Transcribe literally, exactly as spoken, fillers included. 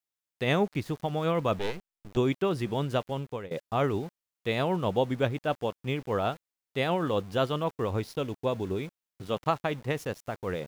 তেওঁ কিছু সময়ৰ বাবে দ্বৈত জীৱন যাপন কৰে আৰু তেওঁৰ নৱবিবাহিতা পত্নীৰ পৰা তেওঁৰ লজ্জাজনক ৰহস্য লুকুৱাবলৈ যথাসাধ্যে চেষ্টা কৰে।